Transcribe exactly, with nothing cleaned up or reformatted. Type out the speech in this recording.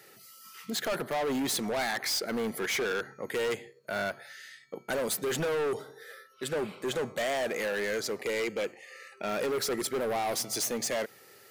This car could probably use some wax. I mean, for sure. Okay. Uh, I don't. There's no. There's no. There's no bad areas. Okay, but uh, it looks like it's been a while since this thing's had